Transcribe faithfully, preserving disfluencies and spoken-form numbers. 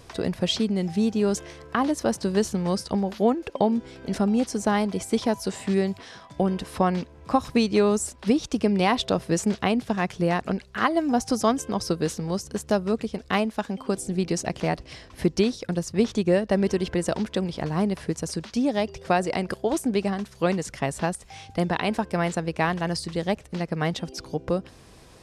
du in verschiedenen Videos alles, was du wissen musst, um rundum informiert zu sein, dich sicher zu fühlen und von Kochvideos, wichtigem Nährstoffwissen einfach erklärt und allem, was du sonst noch so wissen musst, ist da wirklich in einfachen, kurzen Videos erklärt für dich. Und das Wichtige, damit du dich bei dieser Umstellung nicht alleine fühlst, dass du direkt quasi einen großen veganen Freundeskreis hast, denn bei Einfach Gemeinsam Vegan landest du direkt in der Gemeinschaftsgruppe.